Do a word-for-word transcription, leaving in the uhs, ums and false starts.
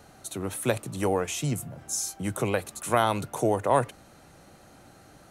to reflect your achievements. You collect grand court art.